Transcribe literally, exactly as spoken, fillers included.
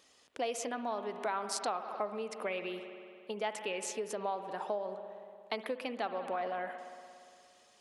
Place in a mold with brown stock or meat gravy. In that case, use a mold with a hole, and cook in double boiler.